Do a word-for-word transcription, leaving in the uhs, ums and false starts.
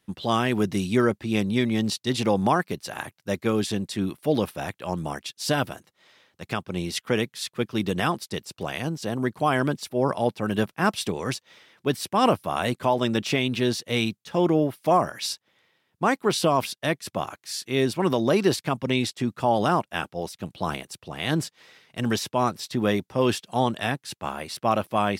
comply with the European Union's Digital Markets Act that goes into full effect on March seventh. The company's critics quickly denounced its plans and requirements for alternative app stores, with Spotify calling the changes a total farce. Microsoft's Xbox is one of the latest companies to call out Apple's compliance plans. In response to a post on X by Spotify